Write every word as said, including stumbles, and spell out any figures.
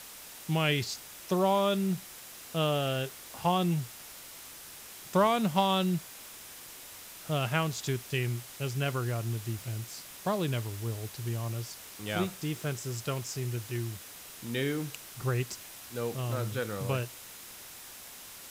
my Thrawn, uh, Han, Thrawn, Han, uh, Houndstooth team has never gotten a defense. Probably never will, to be honest. Yeah. Fleet defenses don't seem to do new great. No, nope, um, not generally. But